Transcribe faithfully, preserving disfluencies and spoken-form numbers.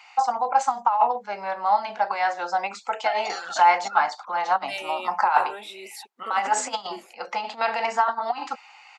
Nossa, eu não vou pra São Paulo ver meu irmão, nem pra Goiás ver os amigos, porque aí já é demais pro planejamento, é, não, não cabe. Mas assim, eu tenho que me organizar muito